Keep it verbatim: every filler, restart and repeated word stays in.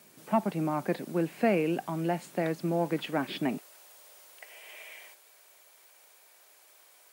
property market will fail unless there's mortgage rationing.